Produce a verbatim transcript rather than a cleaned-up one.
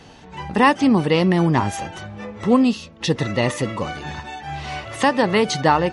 Vratimo vreme unazad, punih četrdeset godina. Sada već dalek